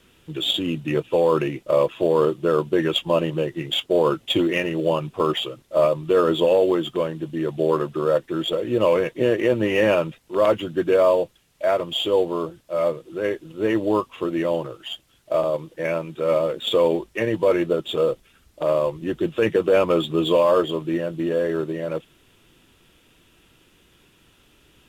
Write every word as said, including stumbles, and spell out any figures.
to cede the authority uh, for their biggest money-making sport to any one person. Um, there is always going to be a board of directors. Uh, you know, in, in the end, Roger Goodell, Adam Silver, uh, they they work for the owners. Um, and uh, so anybody that's a, um, you could think of them as the czars of the N B A or the N F L.